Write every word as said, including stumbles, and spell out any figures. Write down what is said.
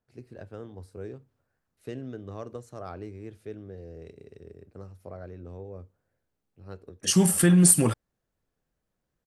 ليك في الافلام المصريه. فيلم النهارده اسهر عليه غير فيلم آه، اللي انا هتفرج عليه اللي هو اللي انا قلت لك شوف عليه. فيلم اسمه